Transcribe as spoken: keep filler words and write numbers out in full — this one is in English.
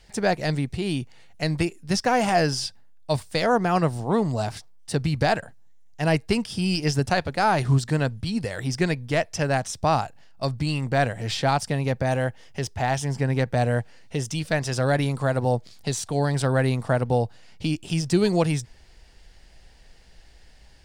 back-to-back M V P, and they, this guy has a fair amount of room left to be better. And I think he is the type of guy who's going to be there. He's going to get to that spot of being better. His shot's going to get better. His passing's going to get better. His defense is already incredible. His scoring's already incredible. He he's doing what he's